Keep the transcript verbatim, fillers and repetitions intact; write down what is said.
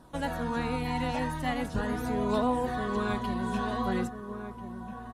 That's the way it is. That his body's too old for working. But his